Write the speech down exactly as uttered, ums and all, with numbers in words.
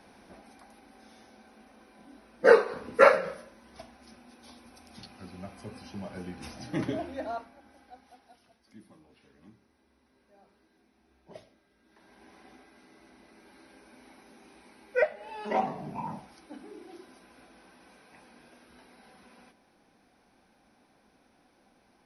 Also nachts hat sie schon mal erledigt. Ja. Das geht von Lautstärke, ne? Ja.